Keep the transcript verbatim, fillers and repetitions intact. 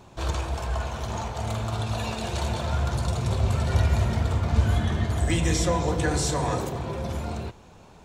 huit décembre quinze cent un.